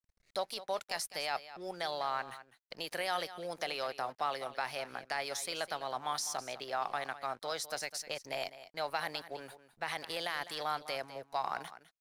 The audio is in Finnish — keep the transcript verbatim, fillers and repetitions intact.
Toki podcasteja kuunnellaan, niitä reaalikuuntelijoita on paljon vähemmän. Tämä ei ole sillä tavalla massamediaa ainakaan toistaiseksi, että ne, ne on vähän, niin kuin, vähän elää tilanteen mukaan.